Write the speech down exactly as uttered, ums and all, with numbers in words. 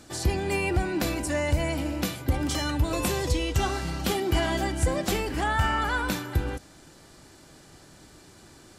请你们闭嘴，连场我自己装，天开了自己扛。